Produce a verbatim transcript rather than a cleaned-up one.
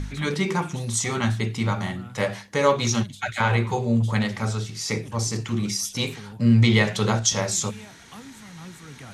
biblioteca funziona effettivamente, però bisogna pagare comunque, nel caso ci- se fosse turisti, un biglietto d'accesso.